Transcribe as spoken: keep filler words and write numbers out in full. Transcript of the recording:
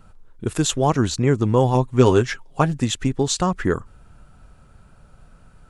If this water is near the Mohawk village, why did these people stop here?